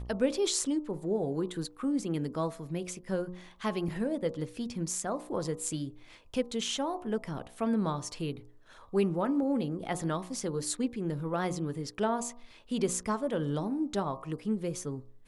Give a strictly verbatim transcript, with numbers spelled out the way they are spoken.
A British sloop of war, which was cruising in the Gulf of Mexico, having heard that Lafitte himself was at sea, kept a sharp lookout from the masthead. When one morning, as an officer was sweeping the horizon with his glass, he discovered a long, dark-looking vessel.